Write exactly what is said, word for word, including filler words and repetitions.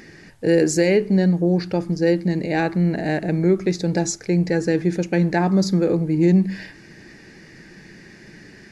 äh, seltenen Rohstoffen, seltenen Erden äh, ermöglicht. Und das klingt ja sehr vielversprechend. Da müssen wir irgendwie hin.